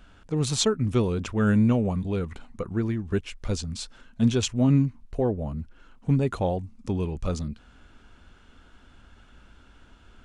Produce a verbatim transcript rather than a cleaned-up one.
There was a certain village wherein no one lived but really rich peasants, and just one poor one, whom they called the Little Peasant.